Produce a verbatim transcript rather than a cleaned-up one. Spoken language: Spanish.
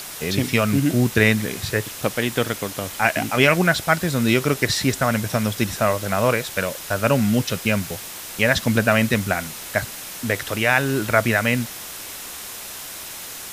edición sí. cutre. Se, papelitos recortados. A, había algunas partes donde yo creo que sí estaban empezando a utilizar ordenadores, pero tardaron mucho tiempo. Y ahora es completamente en plan vectorial, rápidamente.